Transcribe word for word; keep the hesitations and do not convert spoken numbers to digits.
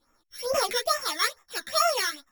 新坦克干好了，好漂亮！